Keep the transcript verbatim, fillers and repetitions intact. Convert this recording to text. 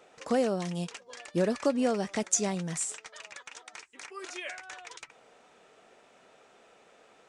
声を上げ、喜びを分かち合います。